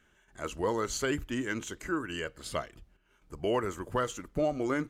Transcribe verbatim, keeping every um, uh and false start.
as well as safety and security at the site. The board has requested formal input